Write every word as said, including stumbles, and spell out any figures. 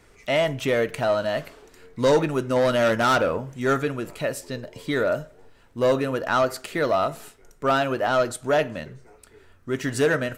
and Jared Kalanick, Logan with Nolan Arenado, Yervin with Keston Hiura, Logan with Alex Kirilloff, Brian with Alex Bregman, Richard Zitterman